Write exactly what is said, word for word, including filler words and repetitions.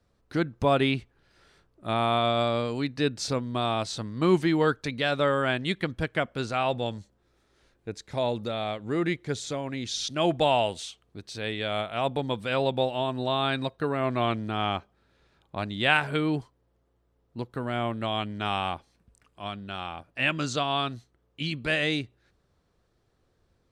good buddy. Uh, we did some uh, some movie work together, and you can pick up his album. It's called uh, Rudy Cassoni Snowballs. It's a uh, album available online. Look around on uh, on Yahoo. Look around on uh, on uh, Amazon, eBay.